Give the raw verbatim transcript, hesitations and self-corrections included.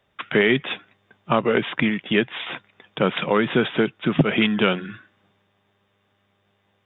spät, aber es gilt jetzt, das Äußerste zu verhindern.